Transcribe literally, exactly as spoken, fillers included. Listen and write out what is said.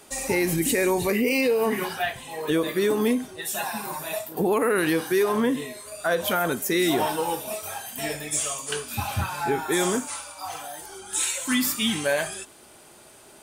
Here's the cat over here. You feel me? Word, you feel me? I trying to tell you. You feel me? Free ski, man.